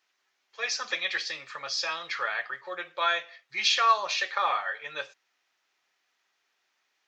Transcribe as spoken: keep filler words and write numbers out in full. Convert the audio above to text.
Play something interesting from a soundtrack recorded by Vishal Shekhar in the